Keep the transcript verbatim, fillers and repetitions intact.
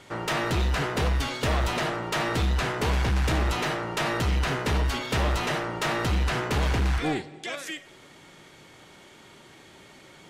Quer ficar?